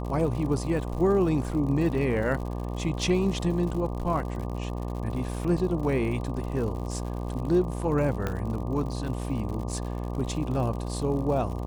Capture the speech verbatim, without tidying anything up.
While he was yet whirling through mid-air, she changed him into a partridge, and he flitted away to the hills, to live forever in the woods and fields which he loved so well.